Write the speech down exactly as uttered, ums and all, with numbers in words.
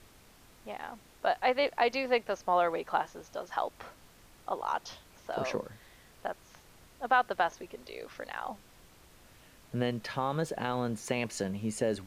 Yeah, but I think I do think the smaller weight classes does help a lot. So for sure, that's about the best we can do for now. And then Thomas Allen Sampson, he says,